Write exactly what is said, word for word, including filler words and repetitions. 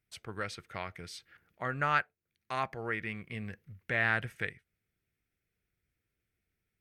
Progressive Caucus are not operating in bad faith.